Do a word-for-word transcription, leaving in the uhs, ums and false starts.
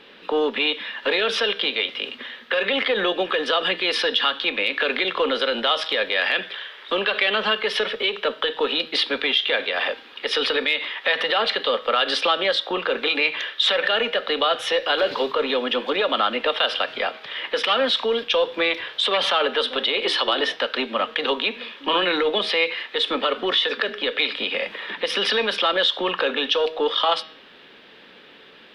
को भी रिहर्सल की गई थी। करगिल के लोगों का इल्जाम है कि इस झांकी में करगिल को नजरअंदाज किया गया है। उनका कहना था कि सिर्फ एक तबके को ही इसमें पेश किया गया है। इस सिलसिले में एहतजाज के तौर पर आज इस्लामिया स्कूल करगिल ने सरकारी तकरीबात से अलग होकर यौम जमहूरिया मनाने का फैसला किया। इस्लामिया स्कूल चौक में सुबह साढ़े दस बजे इस हवाले से तकरीब मुनक्किद होगी। उन्होंने लोगों से इसमें भरपूर शिरकत की अपील की है। इस सिलसिले में इस्लामिया स्कूल करगिल चौक को खास